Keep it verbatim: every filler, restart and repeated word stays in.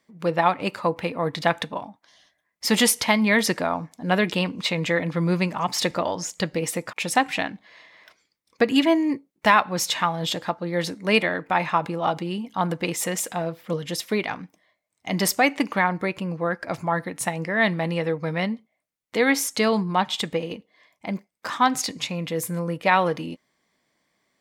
without a copay or deductible. So just ten years ago, another game changer in removing obstacles to basic contraception. But even that was challenged a couple years later by Hobby Lobby on the basis of religious freedom. And despite the groundbreaking work of Margaret Sanger and many other women, there is still much debate and constant changes in the legality.